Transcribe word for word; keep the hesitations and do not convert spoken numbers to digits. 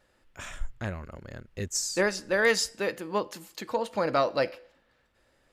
I don't know, man. It's there's there is the, well to, to Cole's point about like